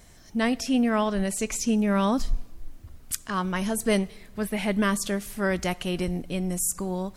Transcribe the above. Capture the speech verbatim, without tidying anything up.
nineteen-year-old and a sixteen-year-old. Um, my husband was the headmaster for a decade in, in this school,